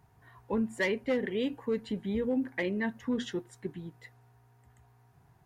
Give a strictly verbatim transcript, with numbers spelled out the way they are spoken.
Und seit der Rekultivierung ein Naturschutzgebiet.